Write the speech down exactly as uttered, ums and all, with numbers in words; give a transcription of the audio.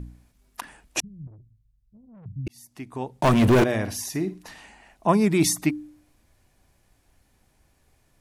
Distico ogni due versi, ogni distico